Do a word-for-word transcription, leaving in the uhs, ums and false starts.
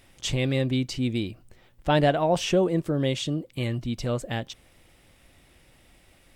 Chamamb T V. Find out all show information and details at